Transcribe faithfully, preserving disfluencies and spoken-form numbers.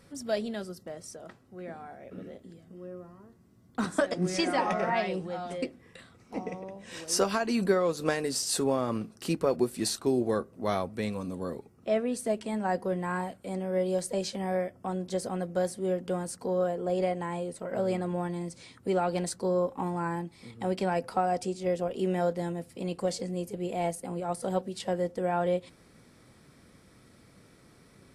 But he knows what's best, so we're all right with it. Yeah. We're on. She's all right with it. So how do you girls manage to um keep up with your schoolwork while being on the road? Every second, like we're not in a radio station or on just on the bus, we're doing school at late at night or early in the mornings. We log into school online, mm-hmm. and we can like call our teachers or email them if any questions need to be asked, and we also help each other throughout it.